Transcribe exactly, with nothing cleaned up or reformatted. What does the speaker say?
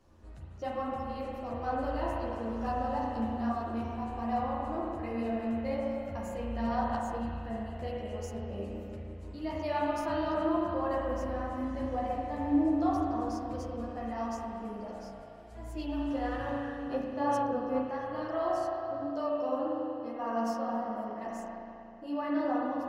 Ya podemos ir formándolas y colocándolas en una bandeja para horno previamente aceitada, así permite que no se peguen. Y las llevamos al horno por aproximadamente cuarenta minutos a doscientos cincuenta grados centígrados. Así nos quedaron estas croquetas de arroz junto con el bagazo de almendras. Y bueno, damos